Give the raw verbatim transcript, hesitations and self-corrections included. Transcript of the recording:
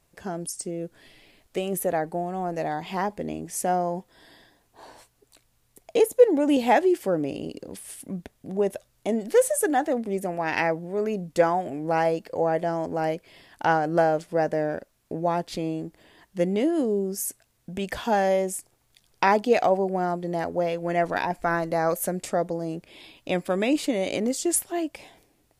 it comes to things that are going on, that are happening. So it's been really heavy for me with, and this is another reason why I really don't like, or I don't like, uh, love rather watching the news, because I get overwhelmed in that way whenever I find out some troubling information. And it's just like,